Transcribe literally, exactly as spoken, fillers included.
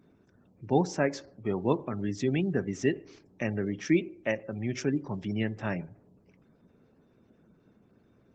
Both sides will work on resuming the visit and the retreat at a mutually convenient time.